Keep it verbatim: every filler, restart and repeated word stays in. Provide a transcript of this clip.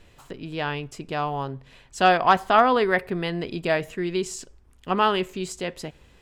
that you're going to go on. So I thoroughly recommend that you go through this. I'm only a few steps